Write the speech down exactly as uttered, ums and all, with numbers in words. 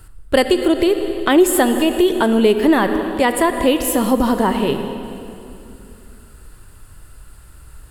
प्रतिकृतीत आणि संकेती अनुलेखनात त्याचा थेट सहभाग आहे.